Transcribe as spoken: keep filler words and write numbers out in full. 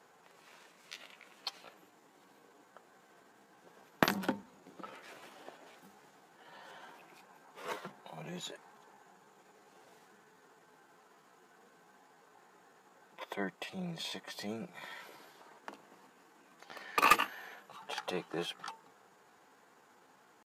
What is it? thirteen sixteen. Let's take this